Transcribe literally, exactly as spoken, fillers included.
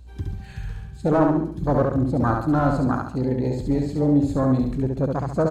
سلام خبركم سمعتنا سمعتي راديو اس بي اس لومي سوني ثلاثة تحساس